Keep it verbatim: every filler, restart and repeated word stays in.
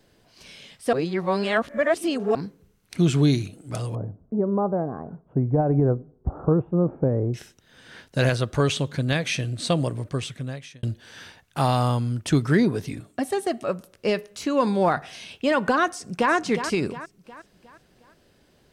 So you're going there, better see one. Who's we, by the way? Your mother and I. So you got to get a person of faith that has a personal connection, somewhat of a personal connection, um, to agree with you. It says if, if if two or more. You know, God's God's your God, two. God, God, God, God.